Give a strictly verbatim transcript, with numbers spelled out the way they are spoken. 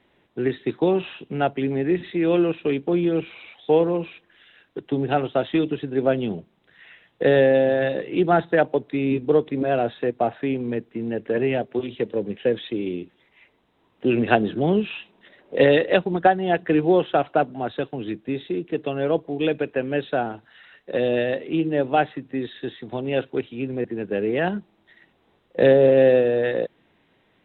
ληστικός να πλημμυρίσει όλος ο υπόγειος χώρος του μηχανοστασίου του Συντριβανιού. Ε, είμαστε από την πρώτη μέρα σε επαφή με την εταιρεία που είχε προμηθεύσει τους μηχανισμούς. Ε, έχουμε κάνει ακριβώς αυτά που μας έχουν ζητήσει και το νερό που βλέπετε μέσα ε, είναι βάση της συμφωνίας που έχει γίνει με την εταιρεία. Ε,